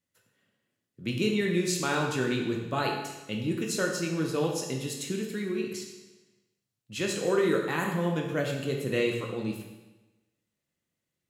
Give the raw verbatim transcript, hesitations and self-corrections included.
Begin your new smile journey with Byte, and you could start seeing results in just two to three weeks. Just order your at-home impression kit today for only